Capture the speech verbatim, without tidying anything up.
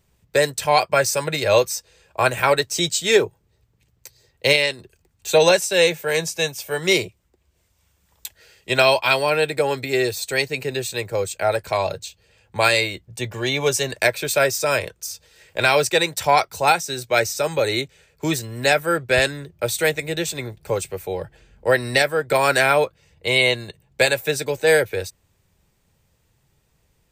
been taught by somebody else on how to teach you. And so let's say, for instance, for me, you know, I wanted to go and be a strength and conditioning coach out of college. My degree was in exercise science, and I was getting taught classes by somebody who's never been a strength and conditioning coach before, or never gone out and been a physical therapist.